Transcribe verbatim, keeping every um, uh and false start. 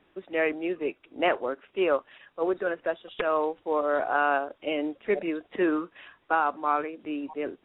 Revolutionary Music Network still. But we're doing a special show for uh, in tribute to Bob Marley, the, the